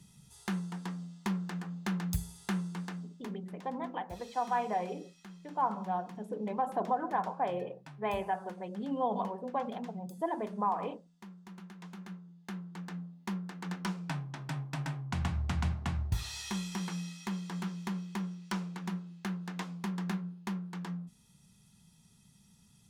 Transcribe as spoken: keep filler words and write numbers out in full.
Thì mình sẽ cân nhắc lại cái việc cho vay đấy. Chứ còn uh, thật sự nếu mà sống mà lúc nào cũng phải dè dặt và phải nghi ngờ mọi người xung quanh thì em cảm thấy rất là mệt mỏi ấy.